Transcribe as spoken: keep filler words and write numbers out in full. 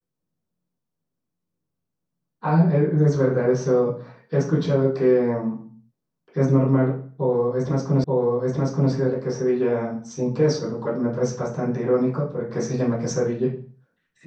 Ah, e- es verdad, eso. He escuchado que es normal o es más conocida la quesadilla sin queso, lo cual me parece bastante irónico porque se llama quesadilla.